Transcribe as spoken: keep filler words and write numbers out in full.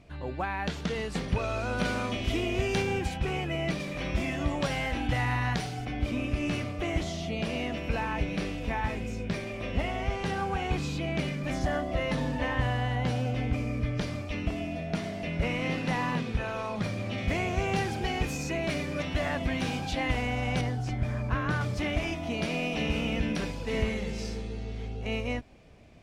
Why's this world keep spinning? You and I keep fishing, flying kites, and wishing for something nice. And I know there's missing with every chance I'm taking, but this ain't